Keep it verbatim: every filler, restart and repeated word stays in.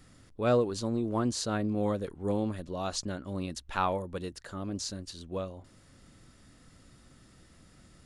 Well, it was only one sign more that Rome had lost not only its power, but its common sense as well.